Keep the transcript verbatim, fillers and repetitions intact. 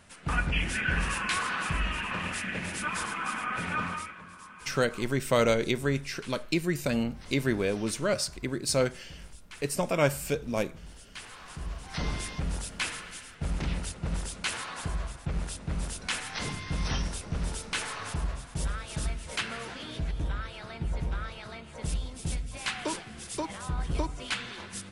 Trick, every photo, every tr like everything everywhere was risk. Every so it's not that I fit like